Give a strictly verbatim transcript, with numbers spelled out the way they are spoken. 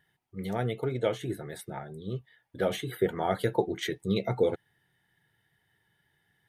Měla několik dalších zaměstnání v dalších firmách jako účetní a koordinátorka.